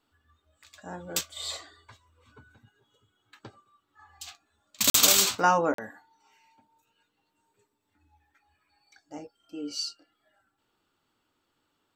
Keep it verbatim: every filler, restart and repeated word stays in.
carrots, cauliflower, like this.